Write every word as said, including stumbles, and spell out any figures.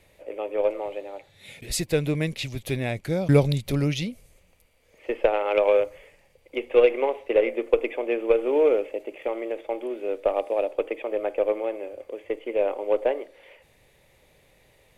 et l'environnement en général. C'est un domaine qui vous tenait à cœur, l'ornithologie ? C'est ça. Alors, euh, historiquement, c'était la Ligue de protection des oiseaux. Euh, ça a été créé en mille neuf cent douze euh, par rapport à la protection des macaremoines euh, aux Sept-Îles en Bretagne.